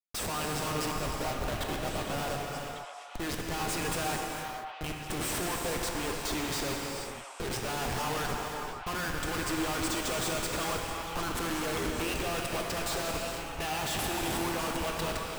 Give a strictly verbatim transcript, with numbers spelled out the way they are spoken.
Fine as long as you come back next week, I'm not mad. Here's the passing attack. Through four picks, we have two, so there's that. Howard, one hundred twenty-two yards, two touchdowns. Cohen, one hundred thirty-eight yards, one touchdown. Nash, forty-four yards, one touchdown.